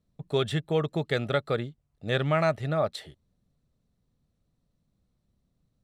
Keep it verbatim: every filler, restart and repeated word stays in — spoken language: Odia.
କୋଝିକୋଡ଼୍‌କୁ କେନ୍ଦ୍ର କରି ନିର୍ମାଣାଧୀନ ଅଛି ।